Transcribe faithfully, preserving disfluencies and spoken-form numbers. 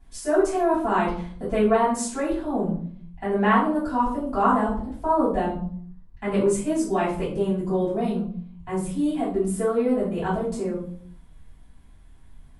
so terrified that they ran straight home, and the man in the coffin got up and followed them. And it was his wife that gained the gold ring, as he had been sillier than the other two.